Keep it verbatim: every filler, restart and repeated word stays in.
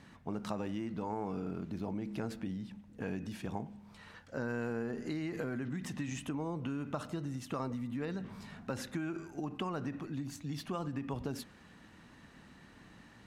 On a travaillé dans euh, désormais quinze pays euh, différents. Euh, et euh, le but, c'était justement de partir des histoires individuelles, parce que autant la dé- l'histoire des déportations